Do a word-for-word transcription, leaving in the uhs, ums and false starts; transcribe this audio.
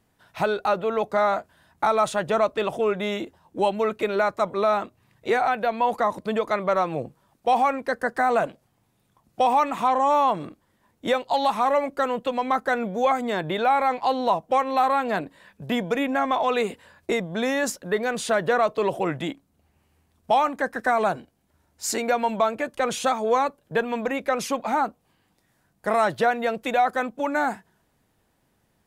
Hal adulluka ala syajaratil khuldi wa mulkin la tabla. Ya Adam, maukah aku tunjukkan padamu pohon kekekalan, pohon haram yang Allah haramkan untuk memakan buahnya, dilarang Allah, pohon larangan, diberi nama oleh iblis dengan syajaratul khuldi, pohon kekekalan, sehingga membangkitkan syahwat dan memberikan syubhat. Kerajaan yang tidak akan punah.